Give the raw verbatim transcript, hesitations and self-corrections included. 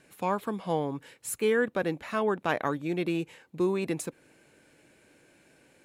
far from home, scared but empowered by our unity, buoyed and supported